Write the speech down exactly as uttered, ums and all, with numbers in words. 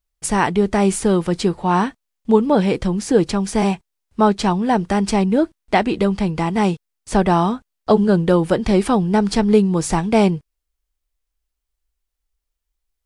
Dạ đưa tay sờ vào chìa khóa, muốn mở hệ thống sưởi trong xe, mau chóng làm tan chai nước đã bị đông thành đá này. Sau đó, ông ngẩng đầu vẫn thấy phòng năm trăm lẻ một sáng đèn.